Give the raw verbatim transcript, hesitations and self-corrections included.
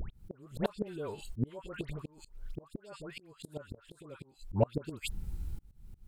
నిర్మాణంలో యువ ప్రతిభకు కొత్తగా పైకి వస్తున్న దర్శకులకు మద్దతు